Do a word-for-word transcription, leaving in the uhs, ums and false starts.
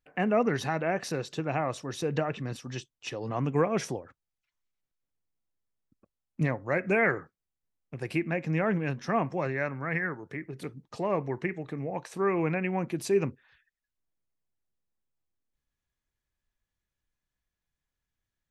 and others had access to the house where said documents were just chilling on the garage floor. You know, right there. If they keep making the argument of Trump, well, you had them right here where people, it's a club where people can walk through and anyone could see them.